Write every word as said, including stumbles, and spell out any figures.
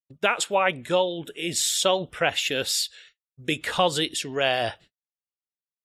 that's why gold is so precious, because it's rare.